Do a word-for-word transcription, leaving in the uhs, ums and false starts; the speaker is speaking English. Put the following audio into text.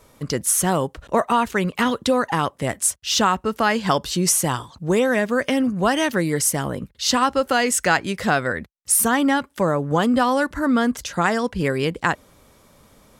scented soap, or offering outdoor outfits, Shopify helps you sell. Wherever and whatever you're selling, Shopify's got you covered. Sign up for a one dollar per month trial period at